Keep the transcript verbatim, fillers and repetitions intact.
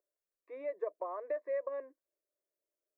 ਕੀ ਇਹ ਜਾਪਾਨ ਦੇ ਸੇਬ ਹਨ?